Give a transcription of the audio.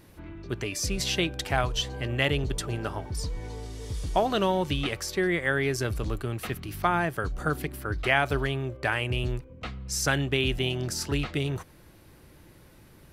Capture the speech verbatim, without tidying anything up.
with a C-shaped couch and netting between the holes. All in all, the exterior areas of the Lagoon fifty-five are perfect for gathering, dining, sunbathing, sleeping,